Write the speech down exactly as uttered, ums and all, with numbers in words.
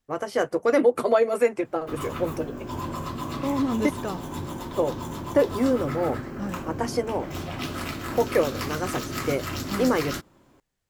私はどこでも構いませんって言ったんですよ、本当に。そうなんですか。そう。というのも、はい、私の故郷の長崎って、はい、今言った